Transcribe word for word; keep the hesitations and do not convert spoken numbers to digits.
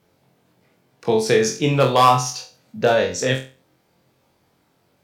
Paul says, in the last days.